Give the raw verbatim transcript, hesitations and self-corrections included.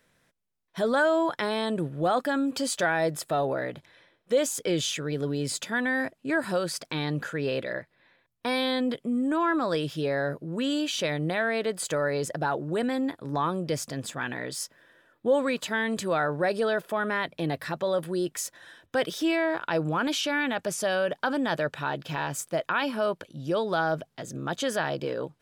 Hello and welcome to Strides Forward. This is Cherie Louise Turner, your host and creator. And normally here, we share narrated stories about women long-distance runners. We'll return to our regular format in a couple of weeks, but here I want to share an episode of another podcast that I hope you'll love as much as I do.